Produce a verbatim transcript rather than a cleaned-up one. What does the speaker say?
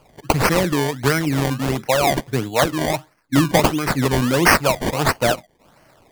to FanDuel during the N B A playoffs because right now, new customers can get a no-sweat first bet